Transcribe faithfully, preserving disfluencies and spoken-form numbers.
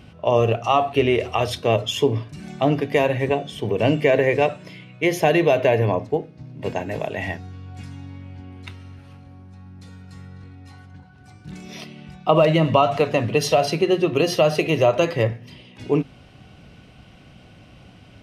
और आपके लिए आज का शुभ अंक क्या रहेगा, शुभ रंग क्या रहेगा, ये सारी बातें आज हम आपको बताने वाले हैं। अब आइए हम बात करते हैं वृष राशि की। तो जो वृष राशि के जातक है उन